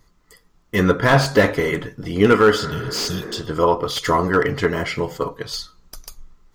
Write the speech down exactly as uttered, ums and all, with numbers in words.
In the past decade, the university has sought to develop a stronger international focus.